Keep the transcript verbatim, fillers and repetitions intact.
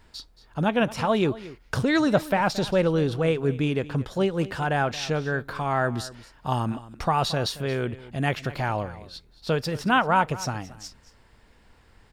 I'm not going to tell you. Clearly, the fastest way to lose weight would be to completely cut out sugar, carbs, um, processed food, and extra calories. So it's it's not rocket science.